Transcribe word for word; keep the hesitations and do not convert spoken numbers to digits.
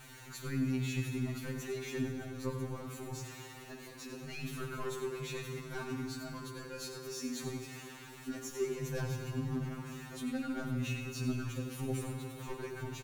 Explain the shifting expectation of the workforce and hence the need for a corresponding shift in values amongst members of the C-suite. Let's dig into that a little more now, as we now have machines emerged at the forefront of public consciousness.